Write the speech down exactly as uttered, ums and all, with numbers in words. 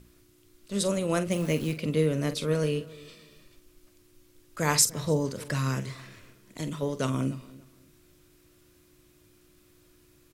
There's only one thing that you can do, and that's really grasp a hold of God and hold on.